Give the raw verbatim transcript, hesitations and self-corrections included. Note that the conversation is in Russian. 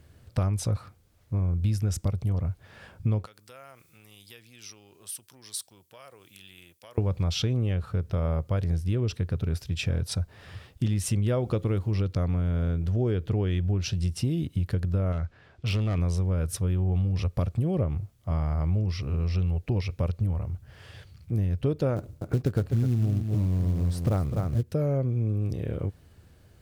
танцах бизнес-партнера. Но когда я вижу супружескую пару или пару в отношениях, это парень с девушкой, которые встречаются, или семья, у которых уже там двое, трое и больше детей, и когда жена называет своего мужа партнером, а муж жену тоже партнером, то это, это как минимум странно. Это